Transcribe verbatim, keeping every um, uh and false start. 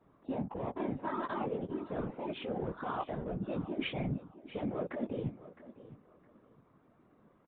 建国颁发二零一九三十五号的文件精神，全国各地